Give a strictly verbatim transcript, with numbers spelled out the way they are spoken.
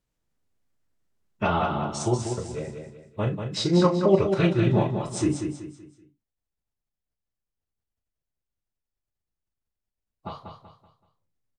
ああ、そうですよね。あれシンガポール、タイでも暑い。あ、